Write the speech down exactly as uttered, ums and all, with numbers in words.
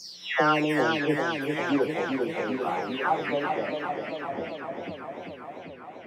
Shining and beautiful, beautiful, beautiful.